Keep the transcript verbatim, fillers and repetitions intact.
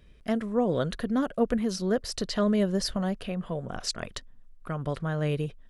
"And Roland could not open his lips to tell me of this when I came home last night," grumbled my lady.